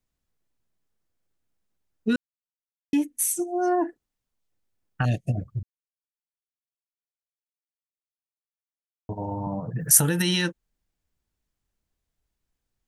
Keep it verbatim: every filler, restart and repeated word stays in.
いつ、はいはい。こうそれで言う、